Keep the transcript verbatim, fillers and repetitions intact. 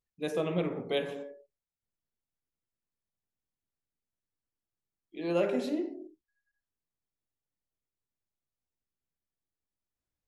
De esto no me recupero. ¿Y verdad que sí?